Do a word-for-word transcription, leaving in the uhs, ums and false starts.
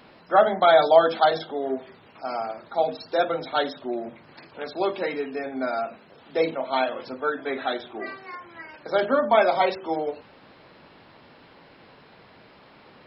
driving by a large high school uh, called Stebbins High School, and it's located in uh, Dayton, Ohio. It's a very big high school. As I drove by the high school,